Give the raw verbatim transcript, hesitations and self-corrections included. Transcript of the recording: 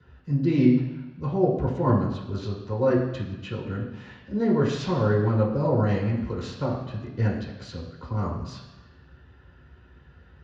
Indeed, the whole performance was a delight to the children, and they were sorry when a bell rang and put a stop to the antics of the clowns.